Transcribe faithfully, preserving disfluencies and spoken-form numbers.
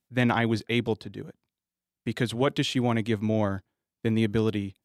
then I was able to do it. Because what does she want to give more than the ability